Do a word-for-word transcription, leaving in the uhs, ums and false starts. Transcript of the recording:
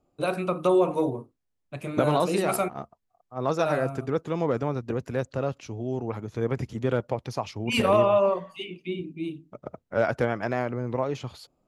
بدات انت تدور جوه، لكن لا، ما ما انا قصدي تلاقيش مثلا. انا قصدي على حاجه آه، التدريبات اللي هم بيقدموها، التدريبات اللي هي الثلاث شهور والحاجات التدريبات الكبيره اللي بتقعد تسع شهور في اه تقريبا. اه آه، في في في آه تمام. انا من رايي شخص